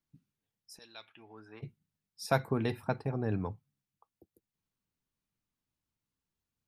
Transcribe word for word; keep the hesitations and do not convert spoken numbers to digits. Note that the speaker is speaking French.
Celle la plus rosée s'accolaient fraternellement.